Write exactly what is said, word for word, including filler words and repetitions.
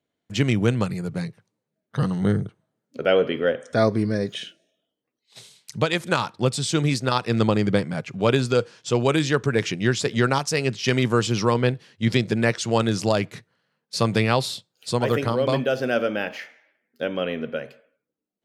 Jimmy win Money in the Bank. Kind of weird. That would be great. That would be Mage. But if not, let's assume he's not in the Money in the Bank match. What is the so? What is your prediction? You're say, you're not saying it's Jimmy versus Roman. You think the next one is like something else, some I other think combo? Roman doesn't have a match at Money in the Bank.